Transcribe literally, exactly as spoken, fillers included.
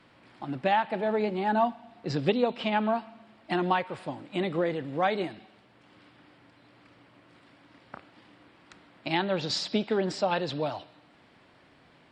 On the back of every Nano is a video camera and a microphone integrated right in. And there's a speaker inside as well.